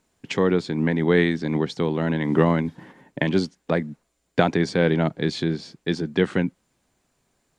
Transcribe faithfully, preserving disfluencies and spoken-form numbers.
matured us in many ways, and we're still learning and growing. And just like Dante said, you know, it's just it's a different